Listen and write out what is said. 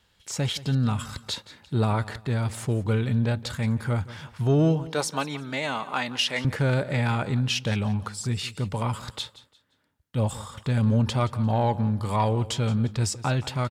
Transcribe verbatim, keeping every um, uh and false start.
Zechte Nacht lag der Vogel in der Tränke, wo, dass man ihm mehr einschenke, er in Stellung sich gebracht. Doch der Montagmorgen graute mit des Alltags